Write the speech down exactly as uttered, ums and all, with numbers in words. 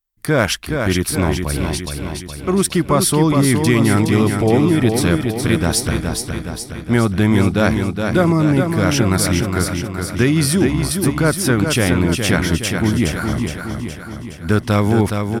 Кашки перед сном поесть. Русский посол ей в день ангела полный рецепт предоставит. Мед да миндаль, да манной каши на сливках, да изюм, цукатцем чайную чашечку верхом. До того